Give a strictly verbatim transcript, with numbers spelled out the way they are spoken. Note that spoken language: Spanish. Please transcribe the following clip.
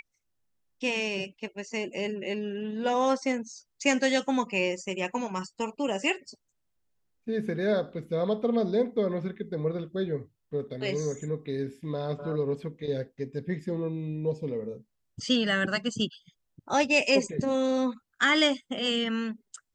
que, que pues el, el, el lo sien- siento yo como que sería como más tortura, ¿cierto? Sí, sería, pues te va a matar más lento, a no ser que te muerda el cuello. Pero también me Pues imagino que es más doloroso que a que te asfixie un, un oso, la verdad. sí, la verdad que sí. Oye, Ok, esto, Ale, em,